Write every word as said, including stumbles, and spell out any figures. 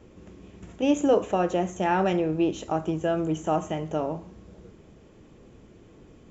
please look for Jasiah when you reach Autism Resource Centre